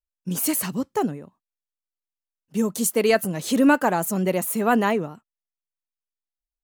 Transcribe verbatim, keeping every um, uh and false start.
店サボったのよ。病気してるやつが昼間から遊んでりゃ世話ないわ。